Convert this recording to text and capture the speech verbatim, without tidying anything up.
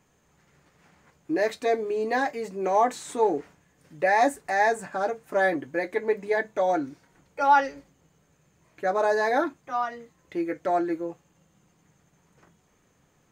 Next है Meena is not so dash as her friend, bracket में दिया टॉल। टॉल क्या बार आ जाएगा? टॉल। ठीक है, टॉल लिखो।